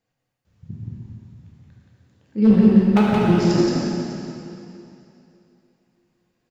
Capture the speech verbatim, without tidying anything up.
Лимит актрисы.